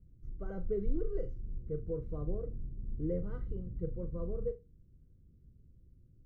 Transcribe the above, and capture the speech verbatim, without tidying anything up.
para pedirles que por favor le bajen, que por favor de